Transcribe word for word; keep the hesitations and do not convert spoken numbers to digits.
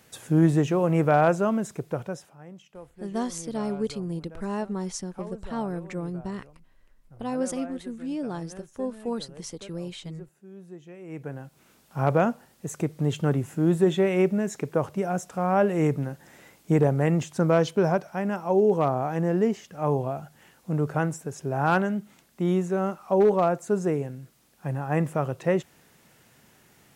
Thus did I wittingly deprive myself of the power of drawing back, but I was able to realize the full force of the situation. Aber es gibt nicht nur die physische Ebene, es gibt auch die Astralebene. Jeder Mensch zum Beispiel hat eine Aura, eine Lichtaura. Und du kannst es lernen, diese Aura zu sehen. Eine einfache Technik.